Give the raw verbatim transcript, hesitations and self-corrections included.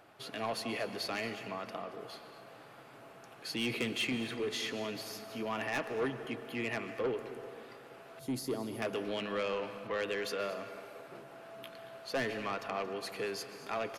and also you have the CyanogenMod toggles. So you can choose which ones you want to have, or you, you can have them both. So you see I only have the one row where there's a CyanogenMod toggles because I like